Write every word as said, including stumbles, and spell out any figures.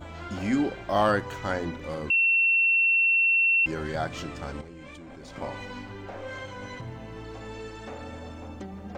You are kind of your reaction time when you do this call.